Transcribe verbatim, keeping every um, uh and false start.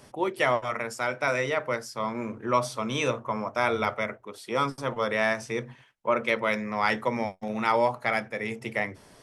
escucha o resalta de ella, pues son los sonidos como tal, la percusión se podría decir, porque pues no hay como una voz característica en